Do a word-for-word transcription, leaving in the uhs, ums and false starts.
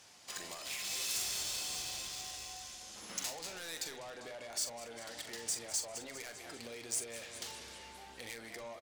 pretty much. I wasn't really too worried about our side and our experience in our side. I knew we had good leaders there in who we got.